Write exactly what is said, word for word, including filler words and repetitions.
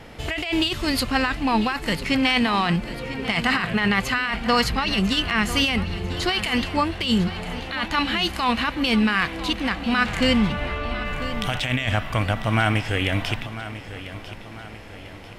ประเด็นนี้คุณสุภลักษณ์มองว่าเกิดขึ้นแน่นอนแต่ถ้าหากนานาชาติโดยเฉพาะอย่างยิ่งอาเซียนช่วยกันท้วงติ่งอาจทำให้กองทัพเมียนมาคิดหนักมากขึ้นใช่แน่ครับกองทัพพม่าไม่เคยยังคิดพม่าไม่เคยยังคิดพม่าไม่เคยยังคิด